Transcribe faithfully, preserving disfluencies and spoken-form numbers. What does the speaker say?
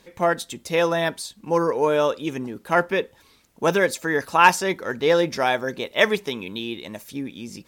parts to tail lamps, motor oil, even new carpet. Whether it's for your classic or daily driver, get everything you need in a few easy